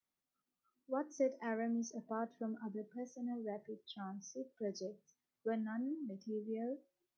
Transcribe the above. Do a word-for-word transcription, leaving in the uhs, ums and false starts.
What set Aramis apart from other personal rapid transit projects were non-material